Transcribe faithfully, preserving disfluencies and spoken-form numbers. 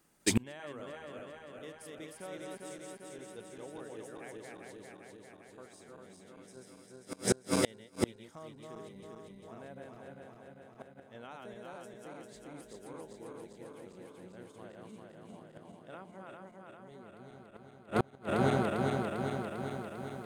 It's narrow. It's because the door is actually and it, it comes to one and I and I think it sees the world world together. There's my and I'm right. I'm right.